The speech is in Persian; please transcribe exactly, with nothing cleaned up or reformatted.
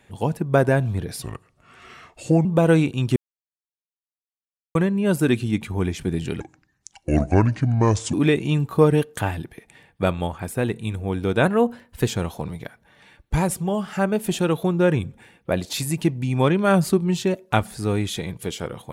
نقاط بدن میرسونه. خون برای اینکه کنه نیاز داره که یکی هولش بده جلو. ارگانی که مسئول این کار قلبه و ماحصل این هول دادن رو فشار خون میگن. پس ما همه فشار خون داریم، ولی چیزی که بیماری محسوب میشه افزایش این فشار خون.